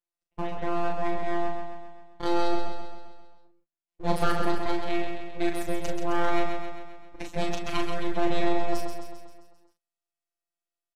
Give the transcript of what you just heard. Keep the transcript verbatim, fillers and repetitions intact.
Everybody else.